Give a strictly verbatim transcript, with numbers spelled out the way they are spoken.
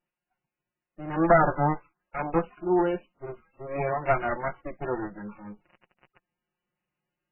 Sin embargo, ambos clubes pues, pudieron ganar más títulos desde entonces.